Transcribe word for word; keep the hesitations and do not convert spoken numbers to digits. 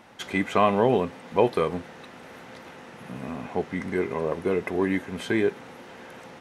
Just keeps on rolling, both of them. I uh, hope you can get it, or I've got it to where you can see it.